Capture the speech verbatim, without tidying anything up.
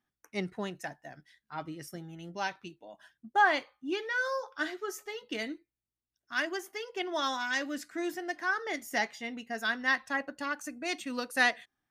and points at them, obviously meaning Black people. But, you know, I was thinking, I was thinking while I was cruising the comment section, because I'm that type of toxic bitch who looks at